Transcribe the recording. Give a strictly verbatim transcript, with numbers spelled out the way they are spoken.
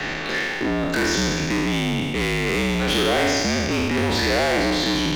uh, questão de que teve eh, em Minas Gerais, né, em termos reais, ou seja,